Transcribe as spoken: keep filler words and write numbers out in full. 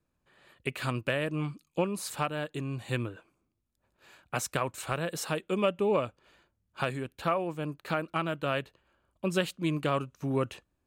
Ich kann beten, uns Vater in Himmel. As gaut Vater is hei immer door. Hei hört tau, wenn kein aner deit, und secht min gaudet Wurt,